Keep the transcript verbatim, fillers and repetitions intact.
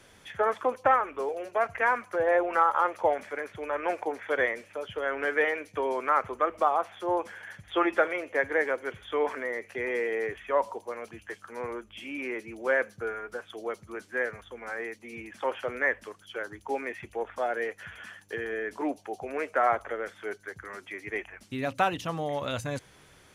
Ci stanno ascoltando. Un barcamp è una unconference, una non conferenza, cioè un evento nato dal basso, solitamente aggrega persone che si occupano di tecnologie, di web, adesso web due punto zero, insomma, e di social network, cioè di come si può fare eh, gruppo, comunità attraverso le tecnologie di rete. In realtà, diciamo, se ne